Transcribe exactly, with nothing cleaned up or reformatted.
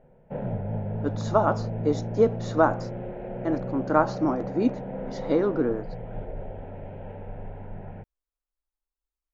It swart is djipswart en it kontrast mei it wyt is heel grut.